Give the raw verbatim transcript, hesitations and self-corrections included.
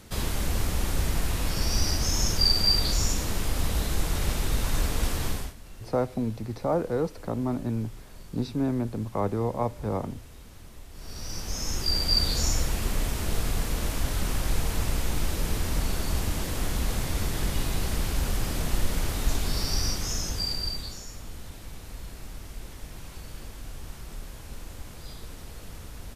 Mobilfunk digital ist, kann man ihn nicht mehr mit dem Radio abhören.